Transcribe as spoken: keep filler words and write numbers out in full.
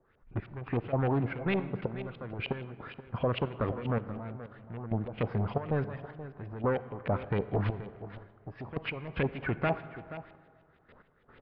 לפני שלושה מורים שונים, לפעמים יש לנו שני, יכול לשבת הרבה מאוד זמן מול המפגש הסינכרוני הזה, זה לא כל כך עובד. בשיחות שונות שהייתי שותף,